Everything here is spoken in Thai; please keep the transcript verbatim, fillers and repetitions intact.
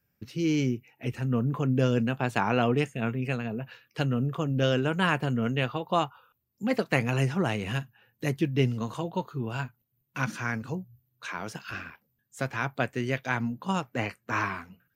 ที่ไอ้ถนนคนเดินนะ ภาษาเราเรียกแนวนี้ก็แล้วกัน แล้วถนนคนเดิน แล้วหน้าถนนเนี่ยเขาก็ไม่ตกแต่งอะไรเท่าไรครับ แต่จุดเด่นของเขาก็คือว่า อาคารเขาขาวสะอาด สถาปัตยกรรมก็แตกต่าง